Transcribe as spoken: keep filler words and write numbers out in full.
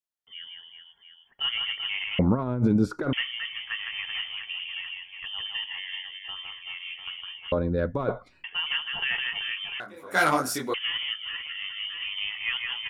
runs and just kind of there, but kind of hard to see what